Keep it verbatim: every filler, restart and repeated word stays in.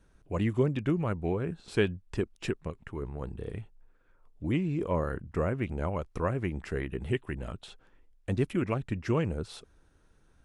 "What are you going to do, my boy?" said Tip Chipmunk to him one day. "We are driving now a thriving trade in hickory nuts, and if you would like to join us,